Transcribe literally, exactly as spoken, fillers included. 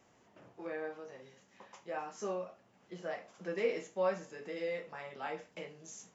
wherever that is ya so it's like the day it spoils is the day my life ends